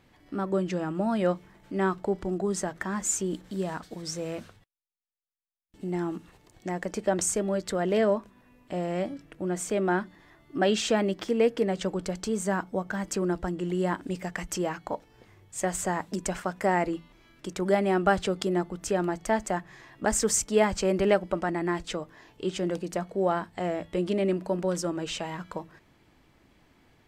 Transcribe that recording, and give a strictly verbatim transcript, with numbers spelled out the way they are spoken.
magonjwa ya moyo na kupunguza kasi ya uzee. Na, na katika msemo wetu wa leo eh, unasema maisha ni kile kinachokutatiza wakati unapangilia mikakati yako. Sasa jitafakari, kitu gani ambacho kinakutia matata, basi usikiache, endelea kupambana nacho. Hicho ndio kitakuwa eh, pengine ni mkombozi wa maisha yako.